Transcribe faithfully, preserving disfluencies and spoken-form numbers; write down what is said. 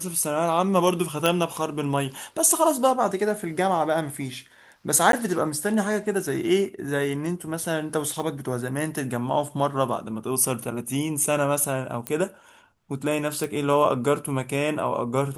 في الثانويه العامه برضو ختمنا بخرب الميه، بس خلاص بقى بعد كده في الجامعه بقى مفيش. بس عارف بتبقى مستني حاجه كده زي ايه، زي ان انتوا مثلا انت واصحابك بتوع زمان تتجمعوا في مره بعد ما توصل ثلاثين سنه مثلا او كده، وتلاقي نفسك ايه اللي هو اجرتوا مكان او اجرتوا